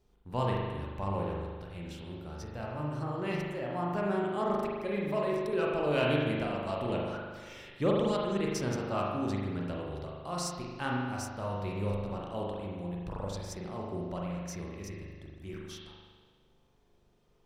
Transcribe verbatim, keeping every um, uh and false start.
Valittuja paloja, mutta en suinkaan sitä vanhaa lehteä, vaan tämän artikkelin valittuja paloja, nyt niitä alkaa tulemaan. Jo tuhatyhdeksänsataakuusikymmentäluvulta asti M S-tautiin johtavan autoimmuuniprosessin alkuunpanijaksi on esitetty virusta.